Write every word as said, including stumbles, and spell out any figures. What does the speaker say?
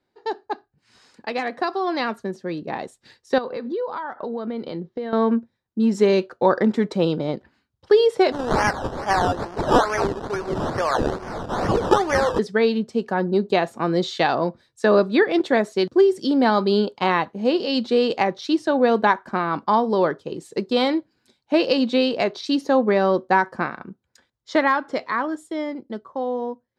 I got a couple announcements for you guys. So if you are a woman in film, music, or entertainment, please hit is ready to take on new guests on this show. So if you're interested, please email me at heyaj at she's so real dot com, all lowercase. Again, heyaj at she's so real dot com. Shout out to Allison, Nicole,